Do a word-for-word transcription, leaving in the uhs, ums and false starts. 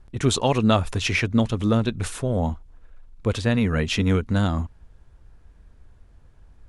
It was odd enough that she should not have learned it before, but at any rate she knew it now.